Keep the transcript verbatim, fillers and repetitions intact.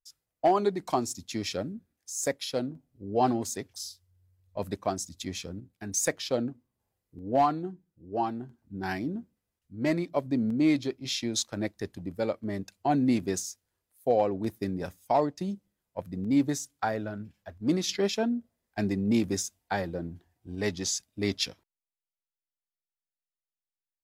Under the Constitution, Section one oh six of the Constitution and Section one nineteen, many of the major issues connected to development on Nevis fall within the authority of the Nevis Island Administration and the Nevis Island Legislature.